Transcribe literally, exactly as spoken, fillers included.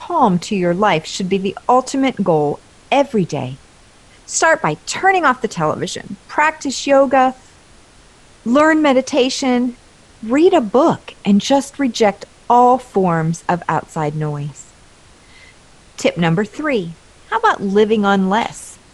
calm to your life should be the ultimate goal every day. Start by turning off the television, practice yoga, learn meditation, read a book, and just reject all forms of outside noise. Tip number three, how about living on less?